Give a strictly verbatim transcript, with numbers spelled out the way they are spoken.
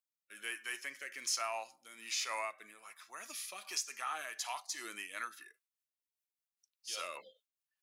They they think they can sell, then you show up and you're like, where the fuck is the guy I talked to in the interview? Yeah. So